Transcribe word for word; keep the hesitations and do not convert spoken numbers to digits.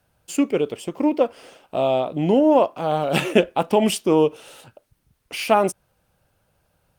Супер, это все круто, а, но, а, о том, что шанс